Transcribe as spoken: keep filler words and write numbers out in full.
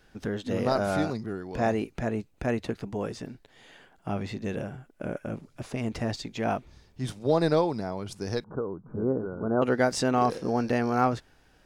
Thursday. You're not uh, feeling very well. Patty, Patty, Patty took the boys and obviously did a a, a fantastic job. He's one and zero now as the head coach. Yeah. Uh, when Elder got sent off yeah. the one day when I was